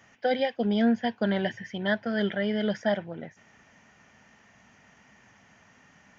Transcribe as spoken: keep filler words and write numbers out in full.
La historia comienza con el asesinato del Rey de los Árboles.